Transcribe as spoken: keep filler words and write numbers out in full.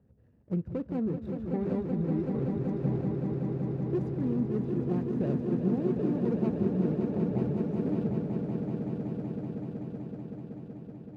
and click on the tutorials and resources tab. This screen gives you access to more than what would help you make a